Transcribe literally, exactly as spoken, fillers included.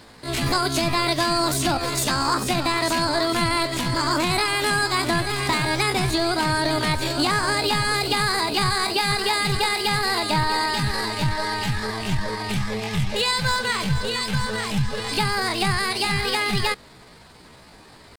خاک درگاه شو شاه دربار اومد ماهرن و قدان برنه به جوبار اومد یار یار یار یار یار یار یار یار یار یار یار یار یار